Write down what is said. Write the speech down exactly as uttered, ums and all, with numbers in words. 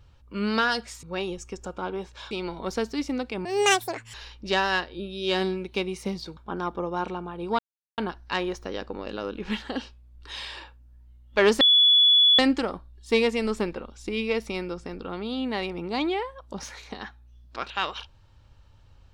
Max, güey, es que está tal vez máximo. O sea, estoy diciendo que máximo. Ya, y el que dice su van a probar la marihuana. Ahí está ya como del lado liberal. Pero es centro. Sigue siendo centro. Sigue siendo centro. A mí nadie me engaña. O sea, por favor.